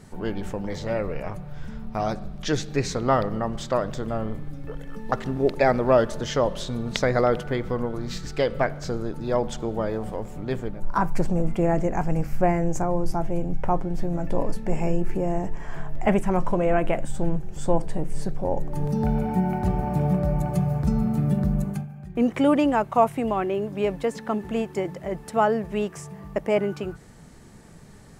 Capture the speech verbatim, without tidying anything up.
really from this area. Uh, just this alone, I'm starting to know I can walk down the road to the shops and say hello to people and all this, just get back to the, the old school way of, of living. I've just moved here, I didn't have any friends, I was having problems with my daughter's behaviour. Every time I come here I get some sort of support. Including our coffee morning, we have just completed a twelve weeks parenting.